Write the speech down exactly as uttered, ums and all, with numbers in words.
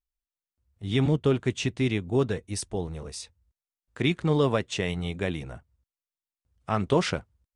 Ему только четыре года исполнилось. Крикнула в отчаянии Галина. Антоша?